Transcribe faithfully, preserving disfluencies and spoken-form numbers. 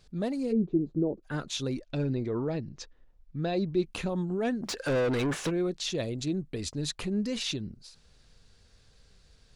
Many agents not actually earning a rent may become rent earning through a change in business conditions.